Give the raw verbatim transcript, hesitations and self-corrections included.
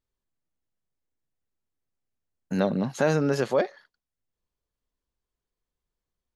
No, no. ¿Sabes dónde se fue?